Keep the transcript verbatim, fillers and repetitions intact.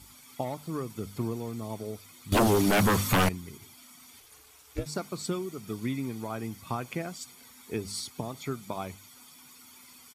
author of the thriller novel You Will Never Find Me. This episode of the Reading and Writing Podcast is sponsored by